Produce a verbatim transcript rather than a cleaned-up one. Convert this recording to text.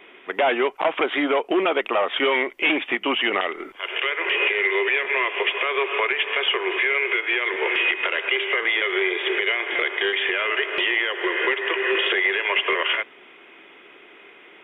Gallo ha ofrecido una declaración institucional. Afirmo que el Gobierno ha apostado por esta solución de diálogo y para que esta vía de esperanza que hoy se abre llegue a buen puerto, seguiremos trabajando.